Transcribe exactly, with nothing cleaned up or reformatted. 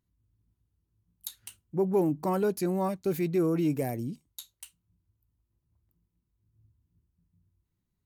gbogbo nǹkan ló ti wọ́n tó fi dé orí gàrí